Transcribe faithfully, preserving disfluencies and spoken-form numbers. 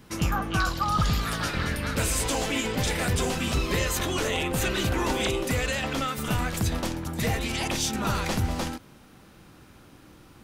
Das ist Tobi, Checker Tobi, der ist cool, hey, ziemlich groovy. Der, der immer fragt, der die Action mag.